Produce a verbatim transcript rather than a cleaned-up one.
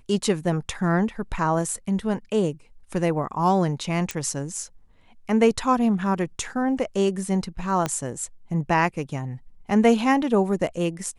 Each of them turned her palace into an egg, for they were all enchantresses, and they taught him how to turn the eggs into palaces and back again, and they handed over the eggs